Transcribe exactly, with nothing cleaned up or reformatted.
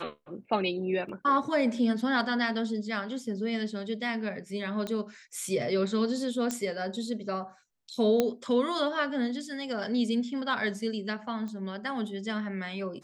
放点音乐吗？啊，会听，从小到大都是这样，就写作业的时候就戴个耳机，然后就写，有时候就是说写的就是比较投投入的话，可能就是那个你已经听不到耳机里在放什么了，但我觉得这样还蛮有